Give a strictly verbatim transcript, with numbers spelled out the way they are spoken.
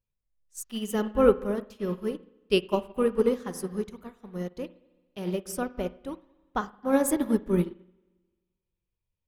Ski জাম্পৰ ওপৰত থিয় হৈ টেক অফ কৰিবলৈ সাজু হৈ থকাৰ সময়তে এলেক্সৰ পেটটো পাক মৰা যেন হৈ পৰিল।